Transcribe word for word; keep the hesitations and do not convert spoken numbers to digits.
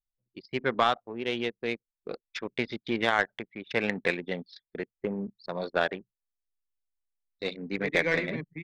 इसी पे बात हो ही रही है तो एक छोटी सी चीज है, आर्टिफिशियल इंटेलिजेंस, कृत्रिम समझदारी, जो हिंदी में मेरी कहते गाड़ी हैं। में भी